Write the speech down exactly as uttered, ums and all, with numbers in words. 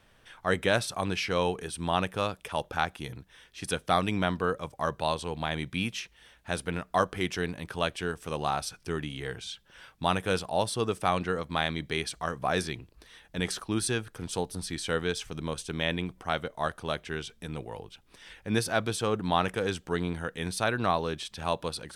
Our guest on the show is Monica Kalpakian. She's a founding member of Art Basel Miami Beach, has been an art patron and collector for the last thirty years. Monica is also the founder of Miami-based Artvising, an exclusive consultancy service for the most demanding private art collectors in the world. In this episode, Monica is bringing her insider knowledge to help us